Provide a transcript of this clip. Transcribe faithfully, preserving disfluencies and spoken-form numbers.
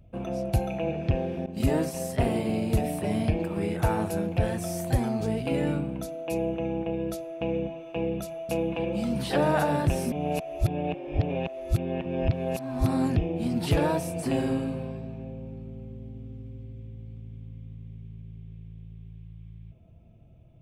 You say you think we are the best thing, but you You just You just do.